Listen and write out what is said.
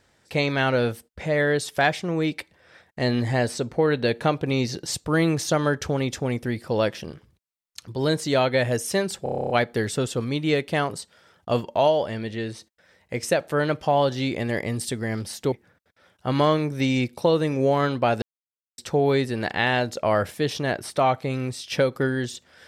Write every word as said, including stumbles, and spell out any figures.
came out of Paris Fashion Week and has supported the company's Spring-Summer twenty twenty-three collection. Balenciaga has since wiped their social media accounts of all images, except for an apology in their Instagram story. Among the clothing worn by the toys in the ads are fishnet stockings, chokers,